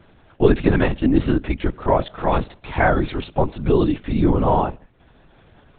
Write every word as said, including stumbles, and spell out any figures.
Well, if you can imagine, this is a picture of Christ. Christ carries responsibility for you and I.